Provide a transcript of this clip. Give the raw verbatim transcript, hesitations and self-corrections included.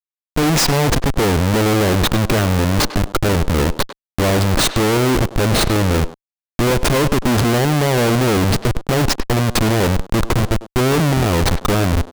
Bayside people, middle-aged and gamblers and cohorts, rising story upon story. We are told that these long narrow rooms are placed one to one with confirmed miles of ground.